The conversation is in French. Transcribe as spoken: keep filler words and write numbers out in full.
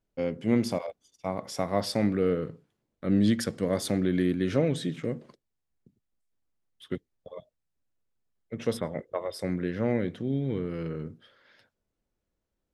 Euh, puis même, ça, ça, ça rassemble, euh, la musique, ça peut rassembler les, les gens aussi, tu vois. Parce que, tu vois, ça, rend- ça rassemble les gens et tout. euh,